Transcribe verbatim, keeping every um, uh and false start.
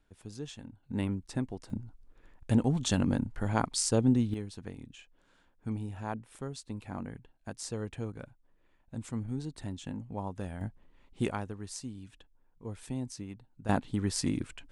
A physician named Templeton, an old gentleman, perhaps seventy years of age, whom he had first encountered at Saratoga, and from whose attention, while there, he either received or fancied that he received